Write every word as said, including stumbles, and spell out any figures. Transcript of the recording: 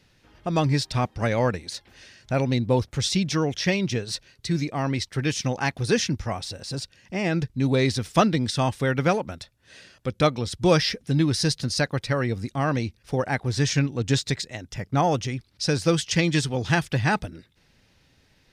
among his top priorities. That'll mean both procedural changes to the Army's traditional acquisition processes and new ways of funding software development. But Douglas Bush, the new Assistant Secretary of the Army for Acquisition, Logistics, and Technology, says those changes will have to happen.